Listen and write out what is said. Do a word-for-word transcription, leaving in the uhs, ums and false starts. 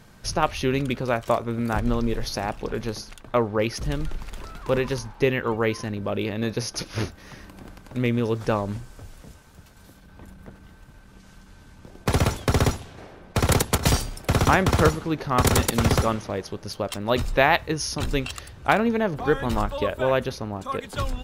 stopped shooting because I thought that the nine millimeter sap would have just erased him, but it just didn't erase anybody, and it just made me look dumb. I'm perfectly confident in these gunfights with this weapon. Like, that is something... I don't even have grip unlocked yet. Well, I just unlocked it.